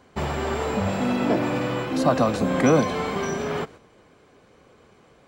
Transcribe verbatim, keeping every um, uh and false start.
Those hot dogs look good.